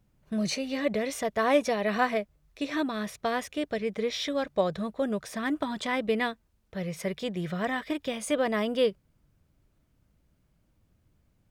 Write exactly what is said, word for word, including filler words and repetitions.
मुझे यह डर सताए जा रहा है कि हम आसपास के परिदृश्य और पौधों को नुकसान पहुँचाए बिना परिसर की दीवार आख़िर कैसे बनाएंगे।